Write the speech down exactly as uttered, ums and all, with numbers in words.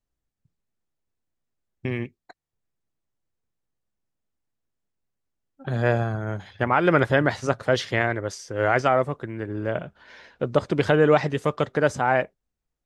مم. آه يا معلم، انا فاهم احساسك فشخ يعني، بس آه عايز اعرفك ان ال- الضغط بيخلي الواحد يفكر كده ساعات.